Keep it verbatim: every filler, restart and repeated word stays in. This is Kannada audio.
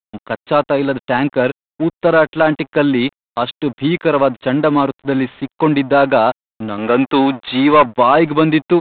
ಕಚ್ಚಾ ತೈಲದ ಟ್ಯಾಂಕರ್ ಉತ್ತರ ಅಟ್ಲಾಂಟಿಕ್ಕಲ್ಲಿ ಅಷ್ಟು ಭೀಕರವಾದ ಚಂಡಮಾರುತದಲ್ಲಿ ಸಿಕ್ಕೊಂಡಿದ್ದಾಗ ನಂಗಂತೂ ಜೀವ ಬಾಯ್ಗ್ ಬಂದಿತ್ತು.